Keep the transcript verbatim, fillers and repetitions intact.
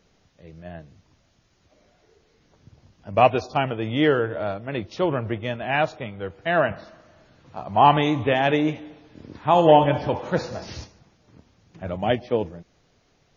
Amen. About this time of the year, uh, many children begin asking their parents, uh, Mommy, Daddy, how long until Christmas? I know my children